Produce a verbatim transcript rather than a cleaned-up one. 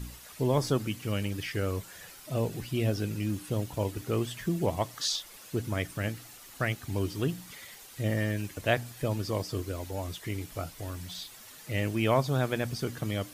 will also be joining the show. Uh, he has a new film called The Ghost Who Walks with my friend Frank Mosley. And that film is also available on streaming platforms. And we also have an episode coming up